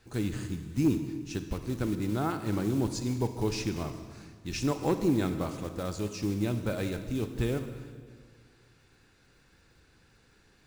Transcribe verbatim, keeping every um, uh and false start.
היחידי של פרקליט המדינה, הם היו מוצאים בו קושי רב. ישנו עוד עניין בהחלטה הזאת שהוא עניין בעייתי יותר,